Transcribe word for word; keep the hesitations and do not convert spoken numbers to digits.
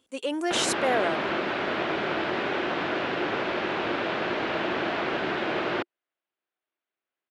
The English sparrow.